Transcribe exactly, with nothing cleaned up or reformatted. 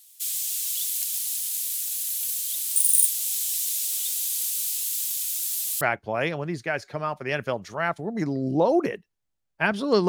Track play. And when these guys come out for the N F L draft, we're going to be loaded. Absolutely.